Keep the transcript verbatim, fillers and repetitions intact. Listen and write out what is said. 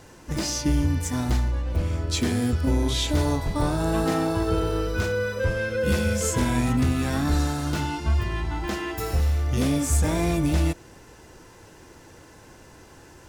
心脏却不说话，耶塞尼亚，耶塞尼亚。